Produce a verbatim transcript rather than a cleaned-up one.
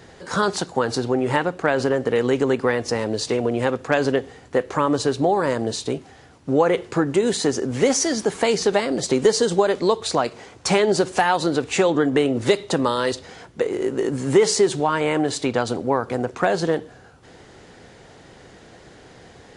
The consequences when you have a president that illegally grants amnesty and when you have a president that promises more amnesty, what it produces, this is the face of amnesty. This is what it looks like. Tens of thousands of children being victimized. This is why amnesty doesn't work. And the president